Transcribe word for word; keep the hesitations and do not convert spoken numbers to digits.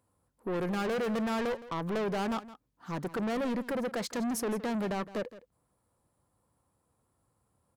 ஒரு நாளோ ரெண்டு நாளோ அவ்வளவுதானா, அதுக்கு மேல இருக்கிறது கஷ்டம்னு சொல்லிட்டாங்க டாக்டர்.